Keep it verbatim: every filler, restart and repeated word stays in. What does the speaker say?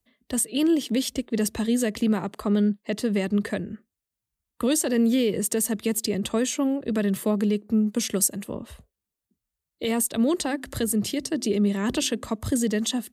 das ähnlich wichtig wie das Pariser Klimaabkommen hätte werden können. Größer denn je ist deshalb jetzt die Enttäuschung über den vorgelegten Beschlussentwurf. Erst am Montag präsentierte die emiratische C O P-Präsidentschaft